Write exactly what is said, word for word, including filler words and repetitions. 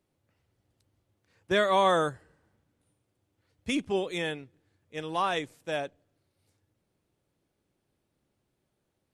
There are people in, in life that